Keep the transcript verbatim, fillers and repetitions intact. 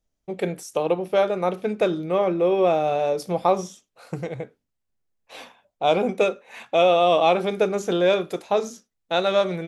ممكن تستغربوا فعلا. عارف انت النوع اللي هو اسمه حظ؟ عارف انت اه اه عارف انت الناس اللي هي بتتحظ. انا بقى من